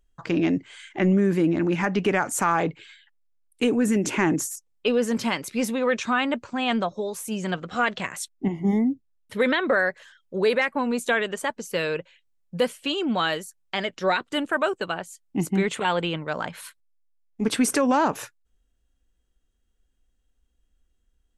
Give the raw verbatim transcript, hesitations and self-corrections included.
walking and, and moving, and we had to get outside. It was intense. It was intense because we were trying to plan the whole season of the podcast. Mm-hmm. Remember, way back when we started this episode, the theme was, and it dropped in for both of us, mm-hmm. spirituality in real life. Which we still love.